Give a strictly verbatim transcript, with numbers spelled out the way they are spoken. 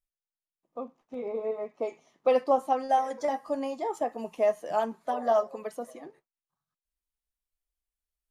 Ok, ok. Pero tú has hablado ya con ella, o sea, como que has han hablado conversación.